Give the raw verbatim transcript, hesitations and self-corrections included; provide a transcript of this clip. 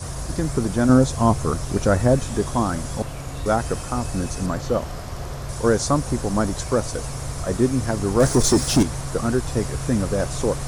for the generous offer, which I had to decline, lack of confidence in myself, or as some people might express it, I didn't have the requisite cheek to undertake a thing of that sort.